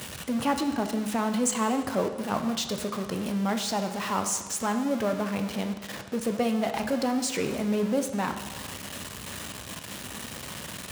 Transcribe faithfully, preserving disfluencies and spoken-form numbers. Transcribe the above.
Then Captain Puffin found his hat and coat without much difficulty and marched out of the house, slamming the door behind him with a bang that echoed down the street and made Miss Mapp